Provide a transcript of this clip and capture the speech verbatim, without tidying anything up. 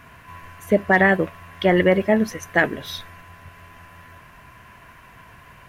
Separado, que alberga los establos.